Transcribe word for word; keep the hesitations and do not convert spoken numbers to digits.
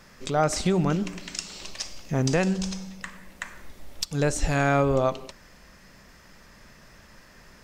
class human, and then let's have uh,